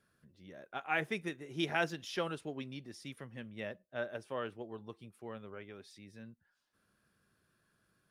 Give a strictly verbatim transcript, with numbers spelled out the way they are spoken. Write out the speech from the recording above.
yet. I, I think that he hasn't shown us what we need to see from him yet, uh, as far as what we're looking for in the regular season.